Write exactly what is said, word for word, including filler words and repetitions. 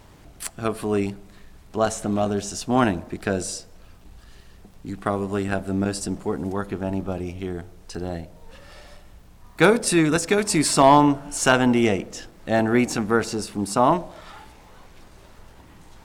hopefully bless the mothers this morning, because you probably have the most important work of anybody here today. Go to, let's go to Psalm seventy-eight and read some verses from Psalm.